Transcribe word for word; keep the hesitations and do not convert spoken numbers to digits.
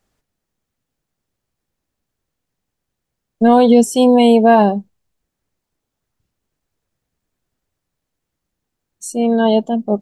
No, yo sí me iba, sí, no, yo tampoco.